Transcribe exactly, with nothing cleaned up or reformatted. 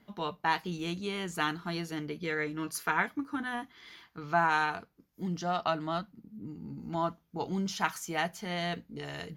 با بقیه زنهای زندگی رینولدز فرق میکنه و اونجا آلما ما با اون شخصیت